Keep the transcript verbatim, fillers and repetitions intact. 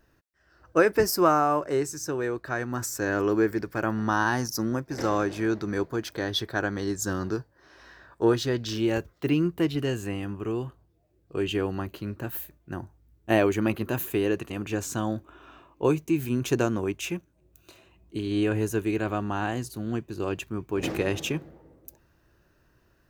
Oi, pessoal, esse sou eu, Caio Marcelo, bem-vindo para mais um episódio do meu podcast Caramelizando. Hoje é dia trinta de dezembro, hoje é uma quinta-feira, não, é, hoje é uma quinta-feira, dezembro, já são oito e vinte da noite e eu resolvi gravar mais um episódio pro meu podcast.